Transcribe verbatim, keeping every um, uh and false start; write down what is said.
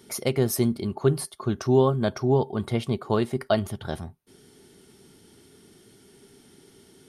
Sechsecke sind in Kunst, Kultur, Natur und Technik häufig anzutreffen.